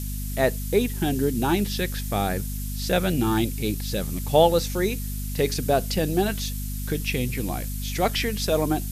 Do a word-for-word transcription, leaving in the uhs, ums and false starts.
at eight hundred, nine six five, seven nine eight seven. The call is free, takes about ten minutes, could change your life. Structured Settlement